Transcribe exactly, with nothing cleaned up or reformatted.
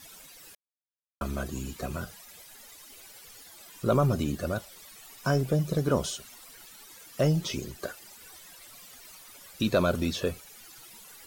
Mamma di Itamar. La mamma di Itamar ha il ventre grosso, è incinta. Itamar dice: